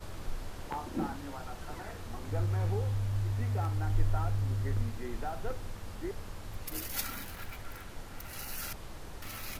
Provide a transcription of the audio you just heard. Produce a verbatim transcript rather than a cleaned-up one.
आपका आने वाला समय मंगलमय हो, इसी कामना के साथ मुझे दीजिए इजाजत।